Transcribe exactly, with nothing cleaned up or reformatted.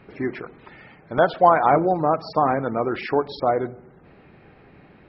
the future. And that's why I will not sign another short-sighted